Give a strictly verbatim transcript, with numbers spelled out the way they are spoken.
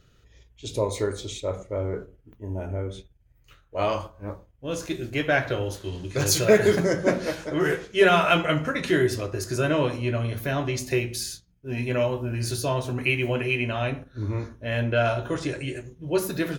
just all sorts of stuff uh, in that house. Wow. Yeah. Well, let's get, let's get back to old school because right. uh, you know I'm I'm pretty curious about this because I know you know you found these tapes. You know these are songs from eighty-one to eighty-nine, mm-hmm. and uh, of course, you, you, what's the difference